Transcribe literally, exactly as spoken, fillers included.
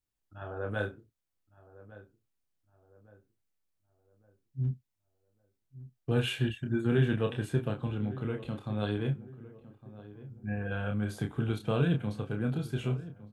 Mm. Ouais, je suis, je suis désolé, je vais devoir te laisser. Par contre, j'ai mon coloc qui est en train d'arriver. Mais, euh, mais c'était cool de se parler et puis on se rappelle bientôt, c'était chaud.